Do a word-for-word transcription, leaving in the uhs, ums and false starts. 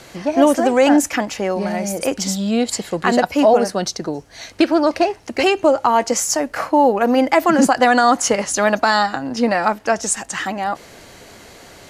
Yes, Lord of the Rings that. country almost. Yeah, it's, it's beautiful, beautiful. And the people, I've always wanted to go. People okay? The people are just so cool. I mean, everyone looks like they're an artist or in a band, you know. I've, I just had to hang out.